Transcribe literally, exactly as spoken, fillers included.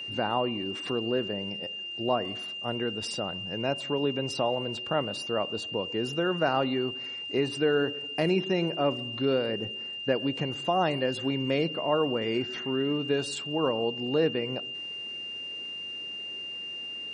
value for living life under the sun. And that's really been Solomon's premise throughout this book. Is there value? Is there anything of good that we can find as we make our way through this world living